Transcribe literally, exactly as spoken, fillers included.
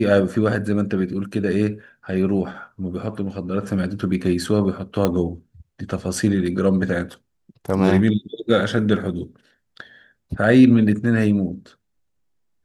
في في واحد زي ما انت بتقول كده ايه، هيروح ما بيحط المخدرات في معدته بيكيسوها وبيحطوها جوه. دي تفاصيل الاجرام بتاعته. تمام. مجرمين بدرجة اشد الحدود. فعيل من الاتنين هيموت.